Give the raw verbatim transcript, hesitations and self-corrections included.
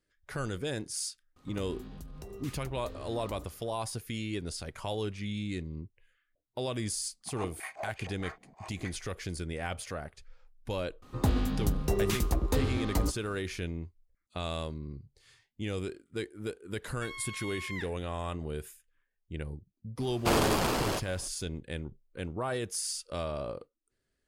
current events, you know, we talked about a lot about the philosophy and the psychology and a lot of these sort of academic deconstructions in the abstract. But the, I think taking into consideration, um, you know, the, the, the, the current situation going on with, you know, global protests and, and, and riots, uh,